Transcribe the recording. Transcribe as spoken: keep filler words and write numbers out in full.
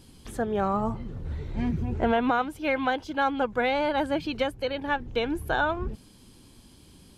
Some y'all. And my mom's here munching on the bread as if she just didn't have dim sum.